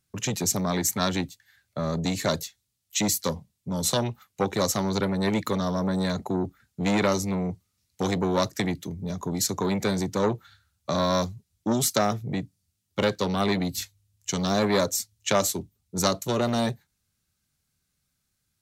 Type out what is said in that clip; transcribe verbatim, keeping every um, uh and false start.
určite sa mali snažiť uh, dýchať čisto nosom, pokiaľ samozrejme nevykonávame nejakú výraznú pohybovú aktivitu, nejakou vysokou intenzitou. Uh, ústa by preto mali byť čo najviac času zatvorené.